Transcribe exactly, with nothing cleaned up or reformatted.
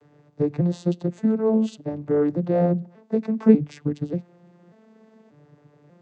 They can assist at funerals and bury the dead. They can preach, which is a